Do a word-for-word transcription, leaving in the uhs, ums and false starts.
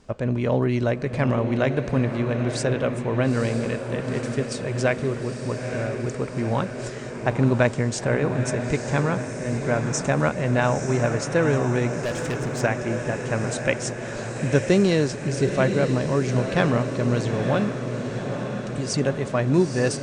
up, and we already like the camera, we like the point of view, and we've set it up for rendering, and it, it, it fits exactly with what, what, uh, with what we want. I can go back here in stereo and say pick camera and grab this camera, and now we have a stereo rig that fits exactly that camera space. The thing is, is if I grab my original camera, camera zero one, you see that if I move this,